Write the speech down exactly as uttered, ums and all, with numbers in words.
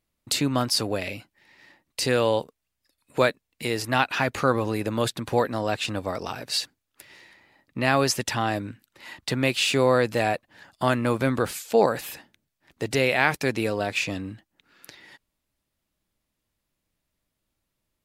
two months away till what is not hyperbole, the most important election of our lives. Now is the time to make sure that on November fourth, the day after the election,